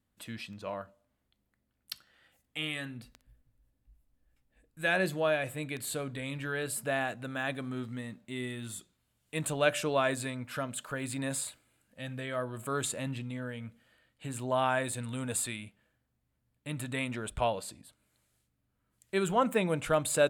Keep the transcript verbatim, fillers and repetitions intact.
institutions are. And that is why I think it's so dangerous that the MAGA movement is intellectualizing Trump's craziness, and they are reverse engineering his lies and lunacy into dangerous policies. It was one thing when Trump said